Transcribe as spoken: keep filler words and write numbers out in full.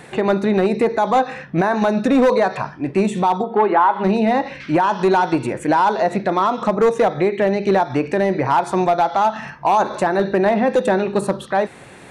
मुख्यमंत्री नहीं थे तब मैं मंत्री हो गया था। नीतीश बाबू को याद नहीं है, याद दिला दीजिए। फिलहाल ऐसी तमाम खबरों से अपडेट रहने के लिए आप देखते रहें बिहार संवाददाता, और चैनल पे नए हैं तो चैनल को सब्सक्राइब